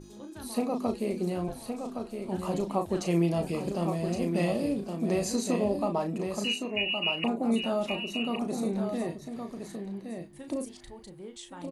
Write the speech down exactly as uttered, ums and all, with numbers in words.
생각하기에 그냥 생각하기에 그냥 가족하고 재미나게 그다음에 내, 내 스스로가 만족한 스스로가 성공이다라고 생각을 했었는데 생각을 했었는데 또